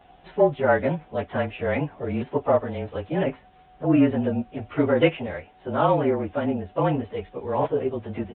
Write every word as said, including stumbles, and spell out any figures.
useful jargon like time-sharing or useful proper names like Unix, and we use them to improve our dictionary. So not only are we finding the spelling mistakes, but we're also able to do the